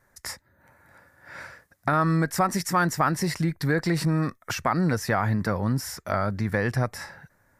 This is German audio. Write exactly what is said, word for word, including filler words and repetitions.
Ähm, mit zwanzig zweiundzwanzig liegt wirklich ein spannendes Jahr hinter uns. Äh, die Welt hat